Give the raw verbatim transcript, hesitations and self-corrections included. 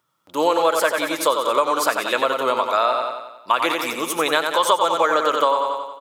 दोन वर्सां टीव्ही चलतलो म्हूण सांगिल्लें मरे तुवें म्हाका, मागीर तिनूच म्हयन्यांत कसो बंद पडलो तर तो?